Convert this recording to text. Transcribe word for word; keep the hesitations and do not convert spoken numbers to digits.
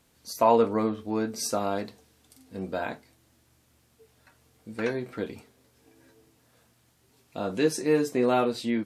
Solid rosewood side and back. Very pretty. Uh, this is the Loudest U